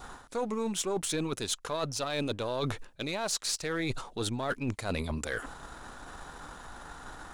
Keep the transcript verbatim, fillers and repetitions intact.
Phil Bloom slopes in with his cod's eye on the dog, and he asks Terry, was Martin Cunningham there?